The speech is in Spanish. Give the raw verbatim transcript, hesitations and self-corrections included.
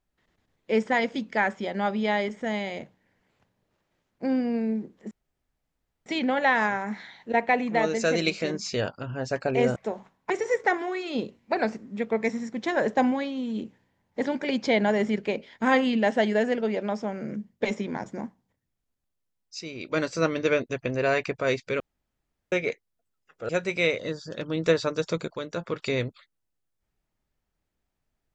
esa eficacia, no había ese, mm, sí, ¿no? La, la Como calidad de del esa servicio. diligencia, ajá, esa calidad. Esto. A veces está muy, bueno, sí, yo creo que sí has escuchado, está muy, es un cliché, ¿no? Decir que, ay, las ayudas del gobierno son pésimas, ¿no? Sí, bueno, esto también depen- dependerá de qué país, pero fíjate que fíjate que es, es muy interesante esto que cuentas porque